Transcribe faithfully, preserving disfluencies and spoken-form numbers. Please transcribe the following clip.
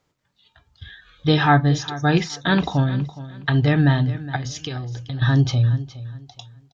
They harvest rice and corn, and their men are skilled in hunting.